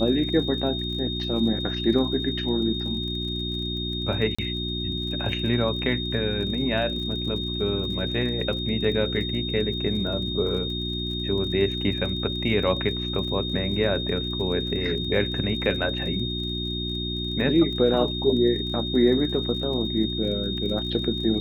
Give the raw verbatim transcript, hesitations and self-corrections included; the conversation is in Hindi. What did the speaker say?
दिवाली के पटाखे से अच्छा मैं असली रॉकेट ही छोड़ देता हूँ। भाई असली रॉकेट नहीं यार, मतलब मजे अपनी जगह पे ठीक है, लेकिन अब जो देश की संपत्ति है, रॉकेट्स तो बहुत महंगे आते हैं, उसको ऐसे व्यर्थ नहीं करना चाहिए। मैं जी पर आपको ये आपको ये भी तो पता हो कि जो राष्ट्रपति